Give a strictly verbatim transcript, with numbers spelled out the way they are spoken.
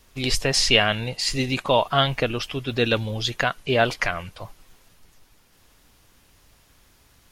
Negli stessi anni si dedicò anche allo studio della musica e al canto.